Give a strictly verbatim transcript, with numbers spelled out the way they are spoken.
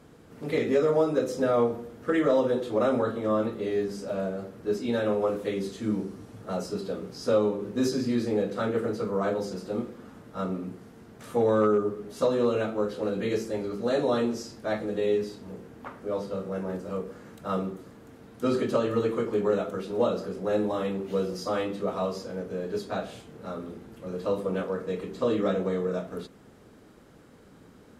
Okay, the other one that's now pretty relevant to what I'm working on is uh, this E nine oh one phase two uh, system. So this is using a time difference of arrival system. Um, for cellular networks, one of the biggest things with landlines back in the days, we also have landlines, I hope, um, those could tell you really quickly where that person was, because landline was assigned to a house, and at the dispatch um, or the telephone network, they could tell you right away where that person was.